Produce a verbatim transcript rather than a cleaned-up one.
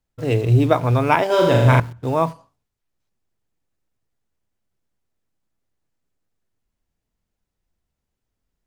có thể hy vọng là nó lãi hơn chẳng hạn, đúng không?